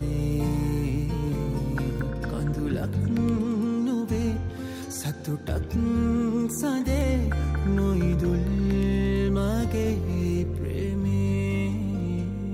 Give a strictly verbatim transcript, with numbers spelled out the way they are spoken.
කඳුලක් නොවේ සතුටක් සඳේ නොයිදුල් මගේ ප්‍රේමී